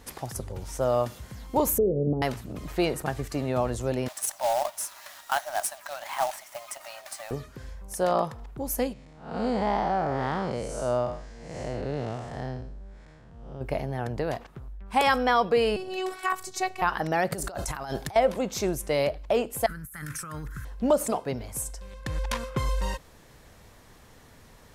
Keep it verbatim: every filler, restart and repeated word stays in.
it's possible. So we'll see. My Phoenix, my fifteen-year-old, is really into sports. I think that's a good, healthy thing to be into. So we'll see. So, we'll get in there and do it. Hey, I'm Mel B. You have to check out America's Got Talent every Tuesday, eight, seven Central. Must not be missed.